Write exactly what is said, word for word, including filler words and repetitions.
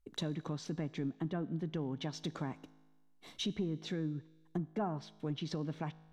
tiptoed across the bedroom and opened the door just a crack. She peered through and gasped when she saw the flash